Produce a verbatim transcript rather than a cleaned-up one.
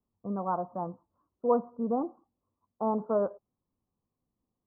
in a lot of sense for students and for